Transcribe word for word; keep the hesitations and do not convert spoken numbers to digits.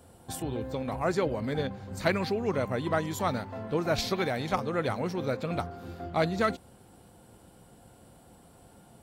速度增长，而且我们的财政收入这块一般预算呢都是在十个点以上，都是两位数在增长，啊，你像。